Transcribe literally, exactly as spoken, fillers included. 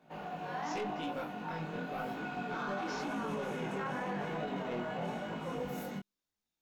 Sentiva a intervalli fortissimi rumori.